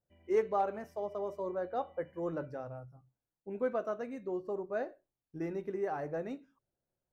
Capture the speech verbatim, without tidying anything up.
एक बार में सौ सवा सौ रुपए का पेट्रोल लग जा रहा था। उनको ही पता था कि दो सौ रुपए लेने के लिए आएगा नहीं।